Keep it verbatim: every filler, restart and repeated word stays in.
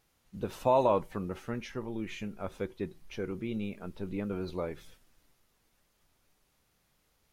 The fallout from the French Revolution affected Cherubini until the end of his life.